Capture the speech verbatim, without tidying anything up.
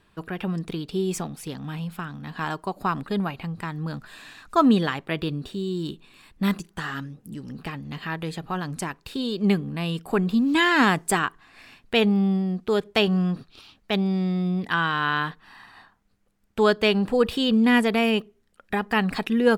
ยกรัฐมนตรีที่ส่งเสียงมาให้ฟังนะคะแล้วก็ความเคลื่อนไหวทางการเมืองก็มีหลายประเด็นที่น่าติดตามอยู่เหมือนกันนะคะโดยเฉพาะหลังจากที่หนึ่งในคนที่น่าจะเป็นตัวเต็งเป็นอ่าตัวเต็งผู้ที่น่าจะได้รับการคัดเลือก